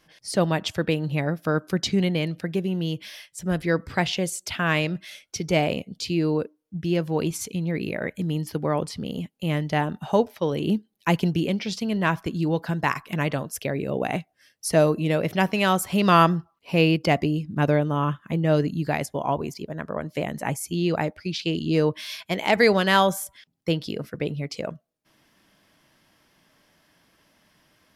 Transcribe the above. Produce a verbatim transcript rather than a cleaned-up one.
so much for being here, for, for tuning in, for giving me some of your precious time today to be a voice in your ear. It means the world to me. And um, hopefully I can be interesting enough that you will come back and I don't scare you away. So, you know, if nothing else, hey mom, hey Debbie, mother-in-law, I know that you guys will always be my number one fans. I see you. I appreciate you. And everyone else, thank you for being here too.